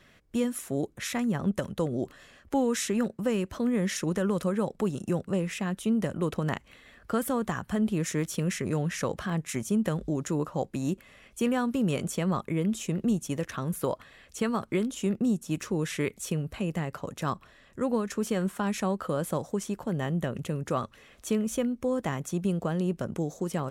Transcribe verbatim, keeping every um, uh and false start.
蝙蝠、山羊等动物，不食用未烹饪熟的骆驼肉，不饮用未杀菌的骆驼奶。咳嗽、打喷嚏时，请使用手帕、纸巾等捂住口鼻，尽量避免前往人群密集的场所。前往人群密集处时，请佩戴口罩。如果出现发烧、咳嗽、呼吸困难等症状，请先拨打疾病管理本部呼叫